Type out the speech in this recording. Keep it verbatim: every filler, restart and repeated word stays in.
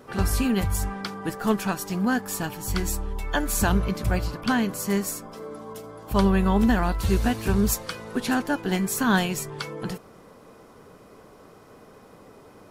Gloss units with contrasting work surfaces and some integrated appliances. Following on, there are two bedrooms which are double in size and have